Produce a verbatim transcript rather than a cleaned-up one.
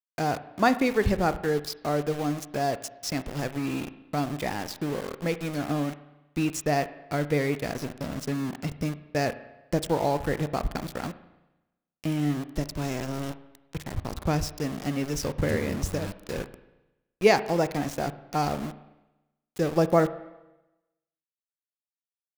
Uh, my favorite hip-hop groups are the ones that sample heavy from jazz, who are making their own beats that are very jazz influenced, and I think that that's where all great hip-hop comes from. And that's why I love A Tribe Called Quest and any of the Soulquarians, that, the, yeah, all that kind of stuff. Um, the, like, water.